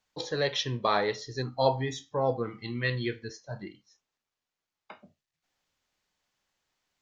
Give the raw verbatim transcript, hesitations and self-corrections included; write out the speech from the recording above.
Selection bias is an obvious problem in many of the studies.